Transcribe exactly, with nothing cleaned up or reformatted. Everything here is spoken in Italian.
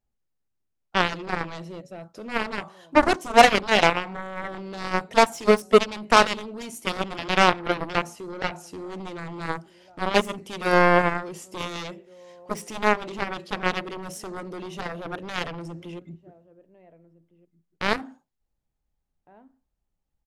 Ah, il nome, sì, esatto. No, no, ma forse sai che noi eravamo un eh, classico sperimentale linguistico, quindi non eravamo proprio classico classico, quindi non, non ho mai sentito questi, questi nomi, diciamo, per chiamare primo e secondo liceo, cioè per noi erano semplicemente... Eh?